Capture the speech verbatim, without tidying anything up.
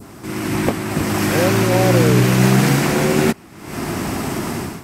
And water.